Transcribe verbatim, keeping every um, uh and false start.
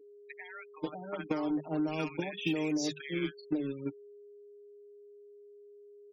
The Aragon are now best known as aid slayers.